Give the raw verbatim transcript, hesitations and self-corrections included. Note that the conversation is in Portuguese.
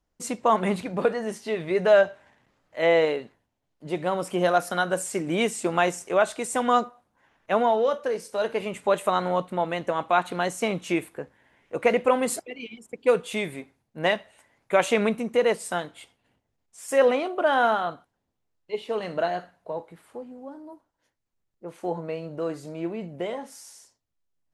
Principalmente que pode existir vida, é, digamos que relacionada a silício, mas eu acho que isso é uma, é uma outra história que a gente pode falar num outro momento, é uma parte mais científica. Eu quero ir para uma experiência que eu tive, né? Que eu achei muito interessante. Você lembra? Deixa eu lembrar qual que foi o ano. Eu formei em dois mil e dez.